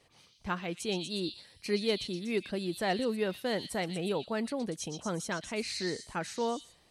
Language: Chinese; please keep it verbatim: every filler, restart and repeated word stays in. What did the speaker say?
他还建议职业体育可以在六月份在没有观众的情况下开始。他说